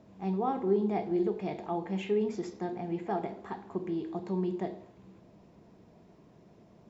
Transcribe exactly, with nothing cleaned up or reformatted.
And while doing that, we looked at our cashiering system and we felt that part could be automated.